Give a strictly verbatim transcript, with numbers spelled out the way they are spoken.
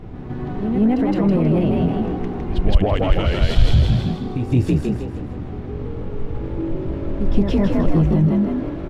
You never told me your name. It's Whiteface. Be careful, Ethan.